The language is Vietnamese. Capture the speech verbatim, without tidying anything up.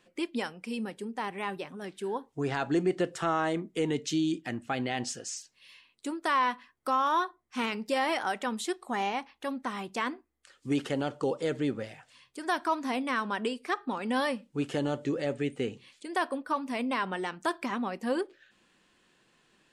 tiếp nhận khi mà chúng ta rao giảng lời Chúa. We have limited time, energy and finances. Chúng ta có hạn chế ở trong sức khỏe, trong tài chánh. We cannot go everywhere. Chúng ta không thể nào mà đi khắp mọi nơi. We cannot do everything. Chúng ta cũng không thể nào mà làm tất cả mọi thứ.